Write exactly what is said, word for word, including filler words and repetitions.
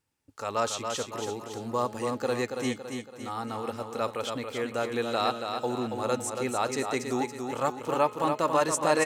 ಕಲಾ ಶಿಕ್ಷಕರು ತುಂಬಾ ಭಯಂಕರ ವ್ಯಕ್ತಿ. ನಾನ್ ಅವ್ರ ಹತ್ರ ಪ್ರಶ್ನೆ ಕೇಳ್ದಾಗ್ಲೆಲ್ಲ ಅವ್ರು ಮರದ್ ಸ್ಕೇಲ್ ಆಚೆ ತೆಗ್ದು ರಪ್ ರಪ್ ಅಂತ ಬಾರಿಸ್ತಾರೆ.